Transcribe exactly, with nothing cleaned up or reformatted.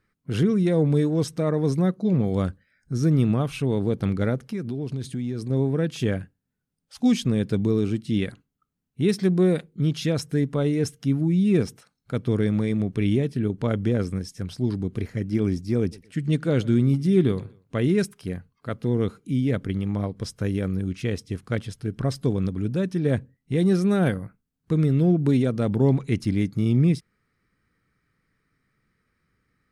Жил я у моего старого знакомого, занимавшего в этом городке должность уездного врача. Скучно это было житие. Если бы не частые поездки в уезд, которые моему приятелю по обязанностям службы приходилось делать чуть не каждую неделю, поездки, в которых и я принимал постоянное участие в качестве простого наблюдателя, я не знаю, помянул бы я добром эти летние месяцы.